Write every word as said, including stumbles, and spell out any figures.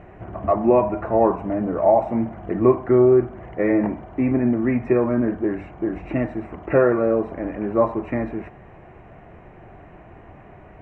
I love the cards, man. They're awesome. They look good, and even in the retail, man, there's there's, there's chances for parallels, and, and there's also chances